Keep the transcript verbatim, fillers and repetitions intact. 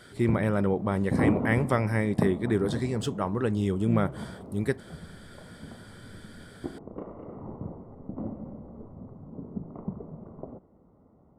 Khi mà em làm được một bài nhạc hay, một án văn hay thì cái điều đó sẽ khiến em xúc động rất là nhiều. Nhưng mà những cái